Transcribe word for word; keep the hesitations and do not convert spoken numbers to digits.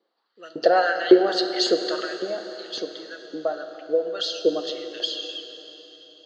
L'entrada d'aigües és subterrània i la sortida bombada per bombes submergides.